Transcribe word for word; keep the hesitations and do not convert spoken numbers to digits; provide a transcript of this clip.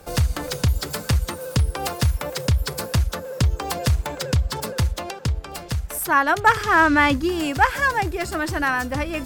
سلام به همگی به همگی شما شنونده های